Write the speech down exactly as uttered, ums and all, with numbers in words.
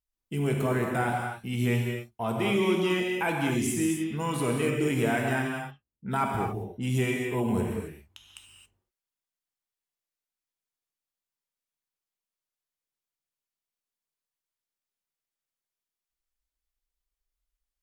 inwekọrịta ihe. Ọ dịghị onye a ga-esi n'ụzọ na-edoghị anya napụ ihe o nwere.